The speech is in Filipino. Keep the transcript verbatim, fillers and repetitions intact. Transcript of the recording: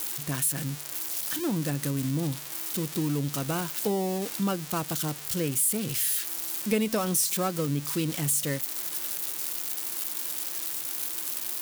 Dasan, anong gagawin mo? Tutulong ka ba o magpapaka-play safe? Ganito ang struggle ni Queen Esther.